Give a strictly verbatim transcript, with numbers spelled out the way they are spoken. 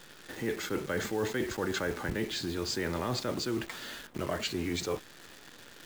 eight foot by four feet, forty-five pound each, as you'll see in the last episode, and I've actually used up